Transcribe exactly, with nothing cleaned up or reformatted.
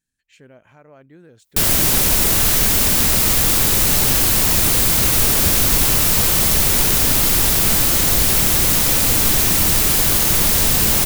Should I, how do I do this? Do